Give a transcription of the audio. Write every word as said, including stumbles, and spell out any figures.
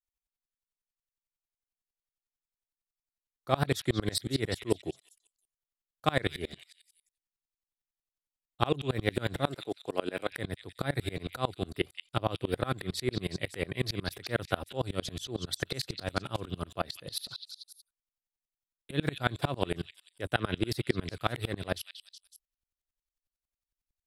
kahdeskymmenesviides luku. Kairhien. Albuen ja joen rantakukkuloille rakennettu Kairhienin kaupunki avautui Randin silmien eteen ensimmäistä kertaa pohjoisen suunnasta keskipäivän auringonpaisteessa. Elrikain Tavolin ja tämän viisikymmentä kairhienilaista